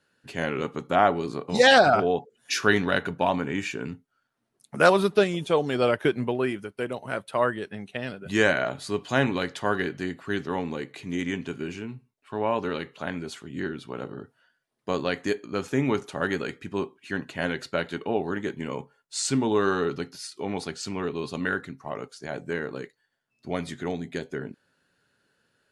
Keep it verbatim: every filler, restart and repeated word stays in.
Canada, but that was a yeah. whole train wreck abomination. That was the thing you told me that I couldn't believe, that they don't have Target in Canada. Yeah, so the plan, like Target, they created their own like Canadian division for a while. They're like planning this for years, whatever. But like the the thing with Target, like people here in Canada expected, oh, we're gonna get, you know, similar, like this, almost like similar to those American products they had there, like the ones you could only get there.